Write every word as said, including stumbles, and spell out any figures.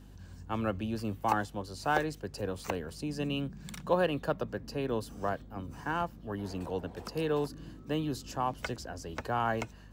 I'm going to be using Fire and Smoke Society's Potato Slayer seasoning. Go ahead and cut the potatoes right in half. We're using golden potatoes. Then use chopsticks as a guide.